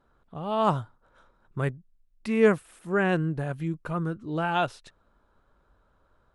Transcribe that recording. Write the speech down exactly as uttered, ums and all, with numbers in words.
Ah, my dear friend, have you come at last?